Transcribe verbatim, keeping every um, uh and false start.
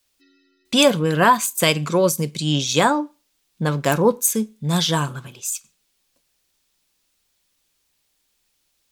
Первый раз царь Грозный приезжал, новгородцы нажаловались.